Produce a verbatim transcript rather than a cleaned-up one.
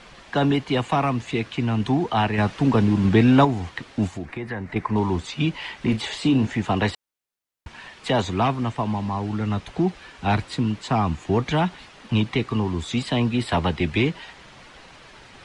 ka mety afara amin'ny fiankinan-doha ary ahatonga ny olombelona ho voaketra ny teknôlôjia ny tsy fisian'ny fifandraisana. Tsy azo lavina fa mamaha olana tokoa ary tsy mitsaha mivoatra ny teknôlôjia saingy zava-dehibe